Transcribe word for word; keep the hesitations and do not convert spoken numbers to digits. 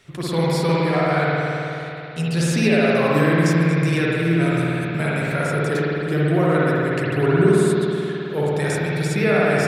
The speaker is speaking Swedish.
på sånt som jag är intresserad av. Jag är liksom en idédriven människa, så att jag, jag går väldigt mycket på lust, och det som intresserar mig